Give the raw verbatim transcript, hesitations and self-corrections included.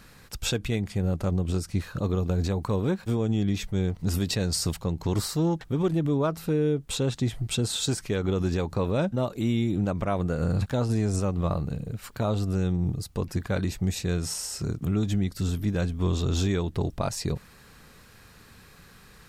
Przepięknie na tarnobrzeskich ogrodach działkowych. Wyłoniliśmy zwycięzców konkursu. Wybór nie był łatwy, przeszliśmy przez wszystkie ogrody działkowe. No i naprawdę każdy jest zadbany. W każdym spotykaliśmy się z ludźmi, którzy widać było, że żyją tą pasją.